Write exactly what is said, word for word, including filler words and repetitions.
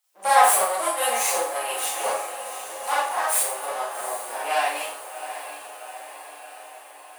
Daha sonra da dönüş yoluna geçiyor. Tam tansiyon konaklamadılar. Yani